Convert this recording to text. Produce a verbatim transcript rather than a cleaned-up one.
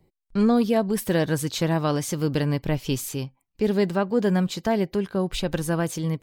Но я быстро разочаровалась в выбранной профессии. Первые два года нам читали только общеобразовательные